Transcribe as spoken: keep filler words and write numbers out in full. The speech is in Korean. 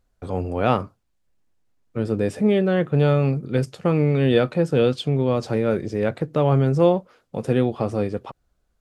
다가온 거야. 그래서 내 생일날 그냥 레스토랑을 예약해서 여자친구가 자기가 이제 예약했다고 하면서 어, 데리고 가서 이제